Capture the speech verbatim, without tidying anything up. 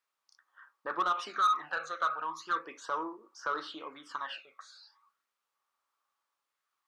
Nebo například intenzita budoucího pixelu se liší o více než x.